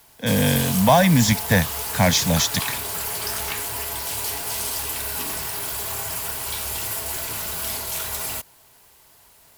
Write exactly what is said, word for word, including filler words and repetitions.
e, Bay Müzik'te karşılaştık.